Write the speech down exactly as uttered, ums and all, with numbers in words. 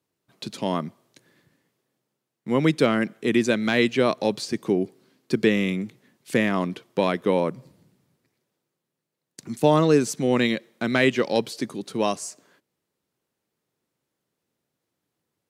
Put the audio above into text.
to time. When we don't, it is a major obstacle to being found by God. And finally this morning, a major obstacle to us